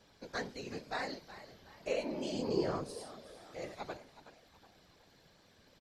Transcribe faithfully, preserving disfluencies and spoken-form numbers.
antigripal en niños.